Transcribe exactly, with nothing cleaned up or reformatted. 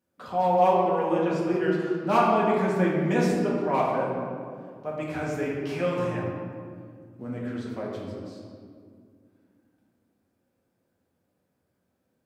call out the religious leaders, not only because they missed the prophet, but because they killed him when they crucified Jesus.